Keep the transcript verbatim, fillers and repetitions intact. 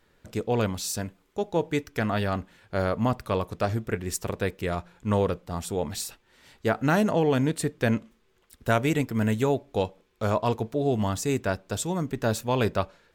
olemassa sen koko pitkän ajan ö, matkalla, kun tämä hybridistrategiaa noudatetaan Suomessa. Ja näin ollen nyt sitten tämä viidenkymmenen joukko ö, alkoi puhumaan siitä, että Suomen pitäisi valita